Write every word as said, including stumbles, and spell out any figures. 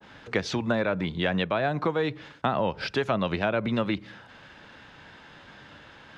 ke súdnej rady Jane Bajankovej a o Štefanovi Harabinovi,